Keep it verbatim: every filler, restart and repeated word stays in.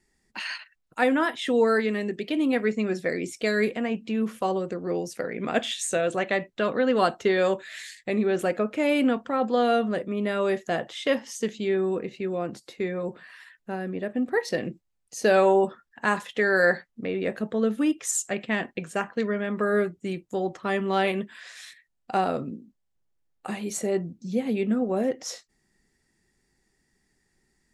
I'm not sure, you know, in the beginning, everything was very scary, and I do follow the rules very much. So I was like, I don't really want to. And he was like, okay, no problem. Let me know if that shifts, if you, if you want to uh, meet up in person. So after maybe a couple of weeks, I can't exactly remember the full timeline. Um, I said, yeah, you know what?